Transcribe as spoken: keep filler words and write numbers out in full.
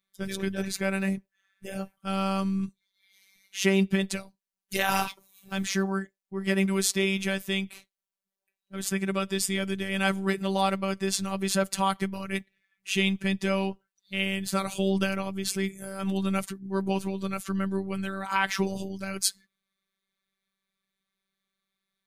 It's good that he's got a name. Yeah. Um, Shane Pinto. Yeah. I'm sure we're we're getting to a stage, I think. I was thinking about this the other day, and I've written a lot about this, and obviously I've talked about it. Shane Pinto, and it's not a holdout, obviously. Uh, I'm old enough to, we're both old enough to remember when there were actual holdouts.